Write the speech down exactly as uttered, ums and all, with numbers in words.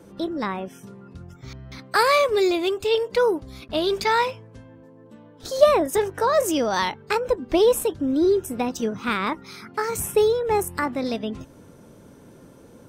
in life. I am a living thing too, ain't I? Yes, of course you are. And the basic needs that you have are same as other living things.